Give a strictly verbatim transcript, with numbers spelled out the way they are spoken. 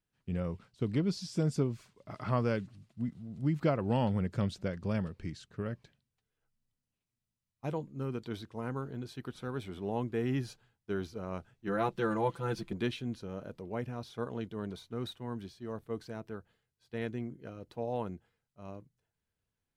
You know, so give us a sense of how that we we've got it wrong when it comes to that glamour piece, correct? I don't know that there's a glamour in the Secret Service. There's long days. There's uh, you're out there in all kinds of conditions uh, at the White House. Certainly during the snowstorms, you see our folks out there standing uh, tall, and uh,